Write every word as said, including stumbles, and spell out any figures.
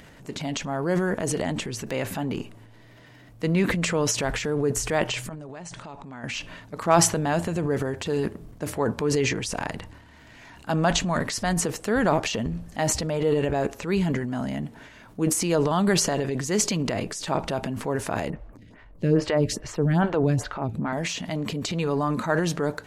the Tantramar River as it enters the Bay of Fundy. The new control structure would stretch from the West Cock Marsh across the mouth of the river to the Fort Beauséjour side. A much more expensive third option, estimated at about three hundred million dollars, would see a longer set of existing dikes topped up and fortified. Those dikes surround the West Cock Marsh and continue along Carter's Brook